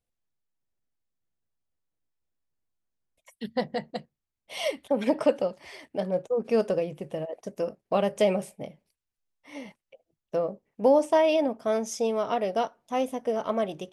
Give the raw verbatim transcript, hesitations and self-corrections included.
そんなこと、あの、東京都が言ってたら、ちょっと笑っちゃいますね。と、防災への関心はあるが、対策があまりで